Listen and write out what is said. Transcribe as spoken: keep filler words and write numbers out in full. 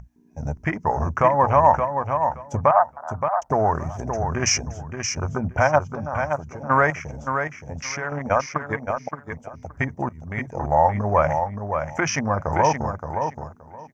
and the people who call it home. Call it home. It's about, it's about stories and traditions that have been passed and passed for generations, and sharing unforgettable with the people you meet along the way. Fishing like a local.